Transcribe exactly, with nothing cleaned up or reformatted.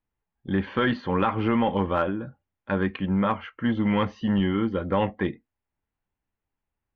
Les feuilles sont largement ovales, avec une marge plus ou moins sinueuse à dentée.